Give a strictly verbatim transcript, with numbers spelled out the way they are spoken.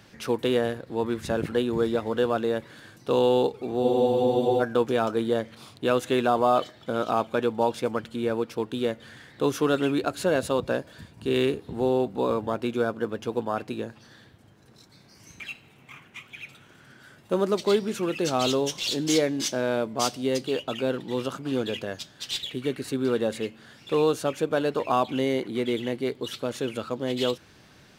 छोटे हैं वो भी सेल्फ नहीं हुए या होने वाले हैं तो वो अंडों पे आ गई है, या उसके अलावा आपका जो बॉक्स या मटकी है वो छोटी है, तो उस सूरत में भी अक्सर ऐसा होता है कि वो मादी जो है अपने बच्चों को मारती है। तो मतलब कोई भी सूरत हाल हो, इन दी एंड बात यह है कि अगर वो ज़ख्मी हो जाता है, ठीक है, किसी भी वजह से, तो सबसे पहले तो आपने ये देखना है कि उसका सिर्फ ज़ख्म है या